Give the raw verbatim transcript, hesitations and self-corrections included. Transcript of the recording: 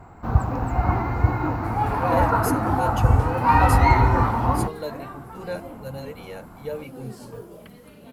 Además en el hecho más son la agricultura, ganadería y avicultura.